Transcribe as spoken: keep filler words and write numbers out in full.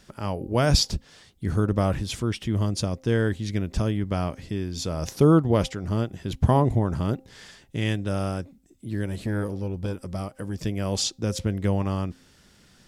out west. You heard about his first two hunts out there. He's going to tell you about his uh, third Western hunt, his pronghorn hunt, and uh, you're going to hear a little bit about everything else that's been going on.